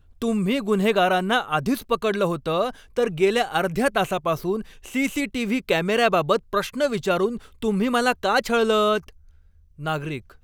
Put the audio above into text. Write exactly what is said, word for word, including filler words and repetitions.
तुम्ही गुन्हेगारांना आधीच पकडलं होतं तर गेल्या अर्ध्या तासापासून सी.सी.टी.व्ही. कॅमेऱ्याबाबत प्रश्न विचारून तुम्ही मला का छळलंत? नागरिक